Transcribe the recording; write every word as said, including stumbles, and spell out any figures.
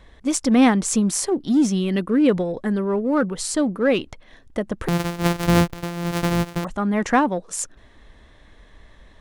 This demand seemed so easy and agreeable, and the reward was so great, that the prince on their travels.